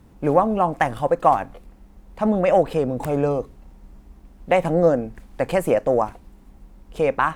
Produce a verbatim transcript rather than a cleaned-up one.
หรือว่ามึงลองแต่งเขาไปก่อนถ้ามึงไม่โอเคมึงค่อยเลิกได้ทั้งเงินแต่แค่เสียตัวโอเคปะ